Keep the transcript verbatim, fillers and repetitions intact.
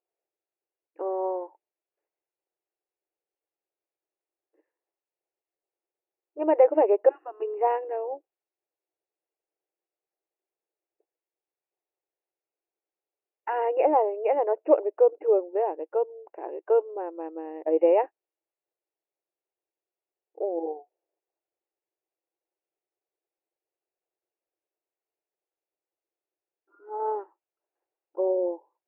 Ồ. Nhưng mà đây có phải cái cơm mà mình rang đâu. À, nghĩa là nghĩa là nó trộn với cơm thường với cả cái cơm cả cái cơm mà mà mà ấy đấy á? Ồ. À. Ồ.